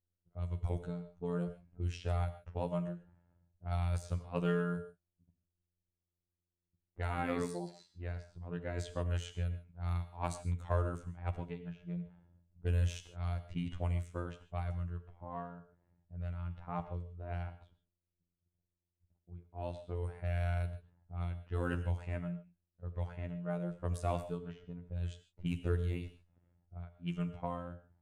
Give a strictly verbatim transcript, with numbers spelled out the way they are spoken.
of Apoka, Florida, who shot twelve under. Uh, some other guys, Notables. yes, some other guys from Michigan. Uh, Austin Carter from Applegate, Michigan, finished uh, T twenty-first, five under par. And then on top of that, we also had uh, Jordan Bohannon, or Bohannon rather, from Southfield, Michigan, finished T thirty-eight, uh, even par.